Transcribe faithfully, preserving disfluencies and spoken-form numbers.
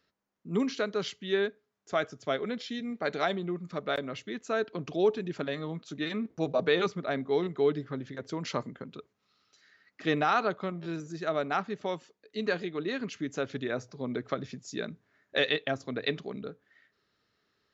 Nun stand das Spiel zwei zu zwei unentschieden bei drei Minuten verbleibender Spielzeit und drohte in die Verlängerung zu gehen, wo Barbados mit einem Golden Goal die Qualifikation schaffen könnte. Grenada konnte sich aber nach wie vor in der regulären Spielzeit für die erste Runde qualifizieren. Äh, erste Runde, Endrunde.